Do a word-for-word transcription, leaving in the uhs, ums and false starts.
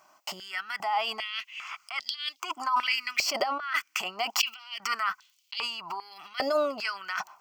ꯍꯤ ꯑꯃꯗ ꯑꯩꯅ ꯑꯦꯠꯂꯥꯟꯇꯤꯛ ꯅꯣꯡꯂꯩ ꯅꯨꯡꯁꯤꯠ ꯑꯃ ꯊꯦꯡꯅꯈꯤꯕ ꯑꯗꯨꯅ ꯑꯩꯕꯨ ꯃꯅꯨꯡ ꯌꯧꯅ